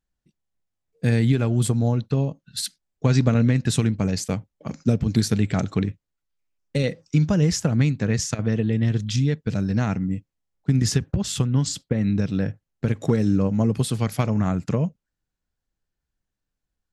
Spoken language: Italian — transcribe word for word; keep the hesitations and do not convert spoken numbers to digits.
Eh, io la uso molto, s- quasi banalmente solo in palestra, dal punto di vista dei calcoli. E in palestra a me interessa avere le energie per allenarmi. Quindi se posso non spenderle per quello, ma lo posso far fare a un altro,